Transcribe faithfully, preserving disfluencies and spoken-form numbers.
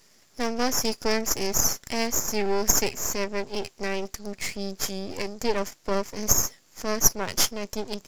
Number sequence is S zero six seven eight nine two three G and date of birth is first March nineteen eighty.